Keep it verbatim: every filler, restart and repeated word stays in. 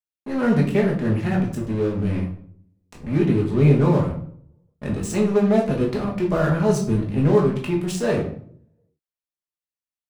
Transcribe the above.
We learned the character and habits of the old man, the beauty of Leonora, and the singular method adopted by her husband in order to keep her safe.